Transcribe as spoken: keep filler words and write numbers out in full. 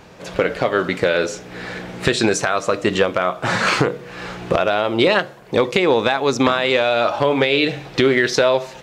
to put a cover because fish in this house like to jump out. But um, yeah, okay, well that was my uh, homemade do-it-yourself